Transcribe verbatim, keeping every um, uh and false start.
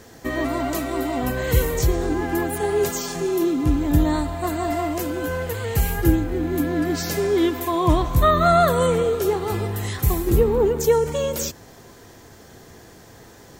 永久的